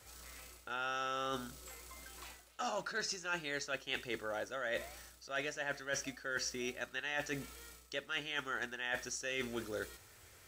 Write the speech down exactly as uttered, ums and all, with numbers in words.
Um. Oh, Kirsty's not here, so I can't vaporize. Alright. So I guess I have to rescue Kirsty, and then I have to get my hammer, and then I have to save Wiggler.